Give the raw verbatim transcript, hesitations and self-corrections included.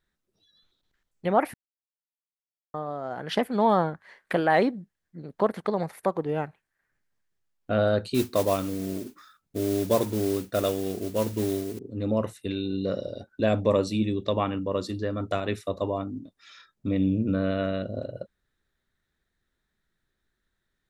نيمار في- آه، انا شايف ان هو كان لعيب كرة القدم هتفتقده يعني. اكيد طبعا. و... وبرضه انت لو وبرضه نيمار في ال- لاعب برازيلي، وطبعا البرازيل زي ما انت عارفها طبعا من